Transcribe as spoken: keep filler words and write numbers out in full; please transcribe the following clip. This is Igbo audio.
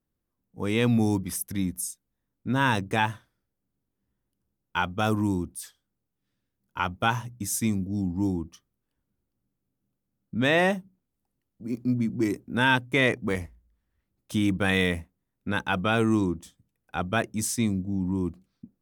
Onyemobi Street, na-aga Aba Road, Aba Isingwu Road, mee mgbikpe n'aka ekpe ka ịbanye na Aba Road, Aba Isingwu Road.